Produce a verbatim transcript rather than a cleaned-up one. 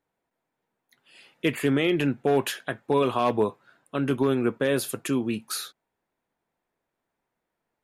It remained in port at Pearl Harbor, undergoing repairs for two weeks.